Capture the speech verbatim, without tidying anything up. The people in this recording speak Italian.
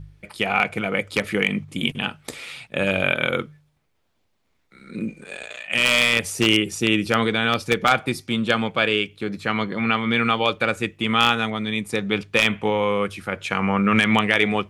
vecchia, che la vecchia Fiorentina. Eh, eh sì, sì, diciamo che dalle nostre parti spingiamo parecchio, diciamo che una, almeno una volta alla settimana, quando inizia il bel tempo, ci facciamo, non è magari molto